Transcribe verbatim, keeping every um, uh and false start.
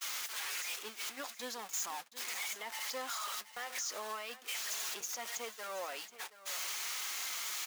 Ils eurent deux enfants, l'acteur Max Roeg et Sate Roeg.